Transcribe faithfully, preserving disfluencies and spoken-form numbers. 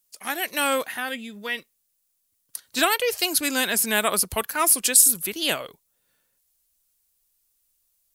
I don't know how you went... Did I do things we learned as an adult as a podcast or just as a video?